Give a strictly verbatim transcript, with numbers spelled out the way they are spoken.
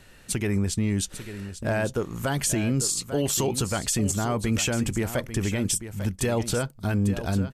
So getting this news, so getting this news uh, that vaccines, uh, that vaccines, all sorts of vaccines now are being shown to be effective against the Delta and, and